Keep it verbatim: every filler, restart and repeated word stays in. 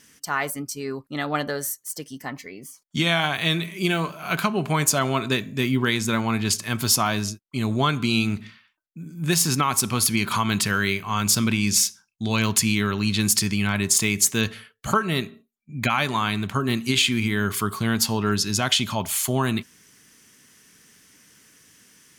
ties into, you know, one of those sticky countries. Yeah. And, you know, a couple of points I want that, that you raised that I want to just emphasize, you know, one being, this is not supposed to be a commentary on somebody's loyalty or allegiance to the United States. The pertinent guideline, the pertinent issue here for clearance holders is actually called foreign